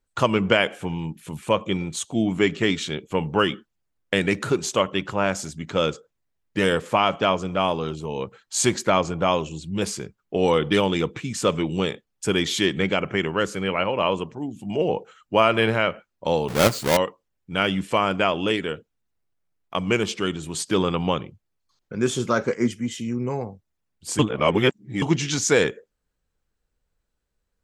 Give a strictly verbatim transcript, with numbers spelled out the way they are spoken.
coming back from, from fucking school vacation, from break, and they couldn't start their classes because their five thousand dollars or six thousand dollars was missing, or they only a piece of it went to their shit, and they got to pay the rest, and they're like, hold on, I was approved for more. Why I didn't have, oh, that's art. Now you find out later, administrators were stealing the money. And this is like an H B C U norm. See, look, look what you just said.